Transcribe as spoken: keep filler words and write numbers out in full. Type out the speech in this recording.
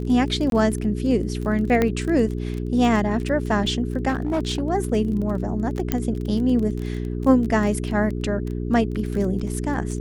He actually was confused, for in very truth, he had, after a fashion, forgotten that she was Lady Morville, not the cousin Amy with whom Guy's character might be freely discussed.